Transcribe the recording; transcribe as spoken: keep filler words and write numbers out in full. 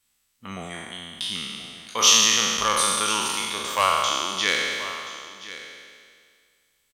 Mówi Kim. osiemdziesiąt procent różnych to twardzi ludzie.